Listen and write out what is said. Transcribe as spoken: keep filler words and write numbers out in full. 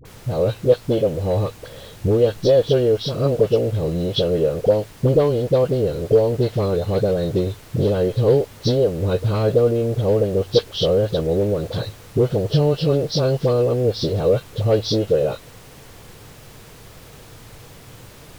有咧一啲都唔苛刻，每日只係需要三個鐘頭以上嘅陽光。咁當然多啲陽光，啲花就開得靚啲。而泥土只要唔係太多黏土令到積水咧，就冇乜問題。每逢初春生花冧嘅時候咧，就可以施肥啦。